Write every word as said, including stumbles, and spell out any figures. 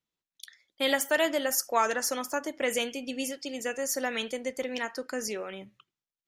Nella storia della squadra sono state presenti divise utilizzate solamente in determinate occasioni.